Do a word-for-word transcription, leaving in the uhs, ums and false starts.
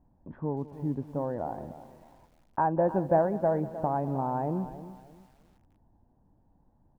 to the storyline. And there's a very, very fine line